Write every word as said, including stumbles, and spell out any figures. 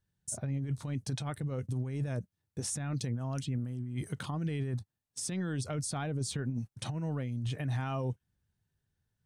I think a good point to talk about the way that the sound technology maybe accommodated singers outside of a certain tonal range and how